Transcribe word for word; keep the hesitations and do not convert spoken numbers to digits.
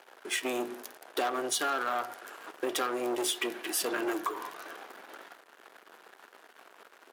Shri Damansara, Returning District, Selangor.